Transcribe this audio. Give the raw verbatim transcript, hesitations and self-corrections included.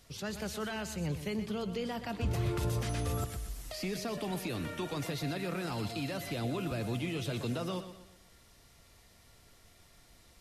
A estas horas en el centro de la capital. Sirsa Automoción, tu concesionario Renault y Dacia en Huelva y Bollullos al Condado,